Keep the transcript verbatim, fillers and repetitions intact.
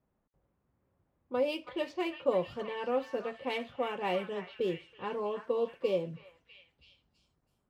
Mae eu crysau coch yn aros ar y cae chwarae rygbi ar ôl bob gêm.